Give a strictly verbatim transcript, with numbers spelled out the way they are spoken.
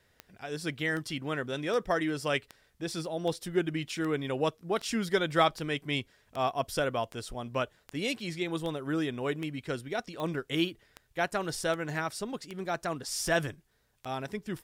this is a guaranteed winner. But then the other party was like, this is almost too good to be true, and you know what what shoe's going to drop to make me uh, upset about this one. But the Yankees game was one that really annoyed me because we got the under eight, got down to seven and a half. Some books even got down to seven. Uh, and I think through